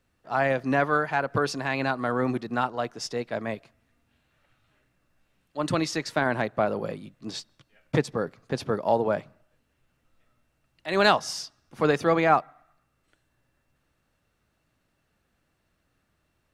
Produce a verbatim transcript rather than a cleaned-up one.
I have never had a person hanging out in my room who did not like the steak I make. one twenty-six Fahrenheit, by the way. You, just, Pittsburgh, Pittsburgh all the way. Anyone else before they throw me out?